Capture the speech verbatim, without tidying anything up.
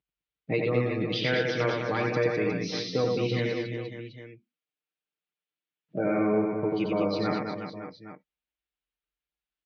I don't even care, it's not flying type, I still beat him. Oh, Pokeball is not.